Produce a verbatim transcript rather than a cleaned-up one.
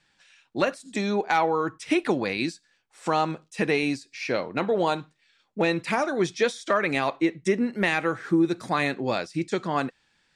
Let's do our takeaways from today's show. Number one, when Tyler was just starting out, it didn't matter who the client was. He took on